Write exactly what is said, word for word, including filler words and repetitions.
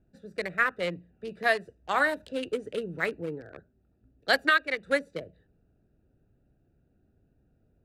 this was going to happen because R F K is a right-winger. Let's not get it twisted.